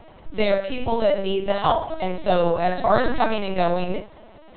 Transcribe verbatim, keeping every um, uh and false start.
there are people that need the help. And so as far as coming and going,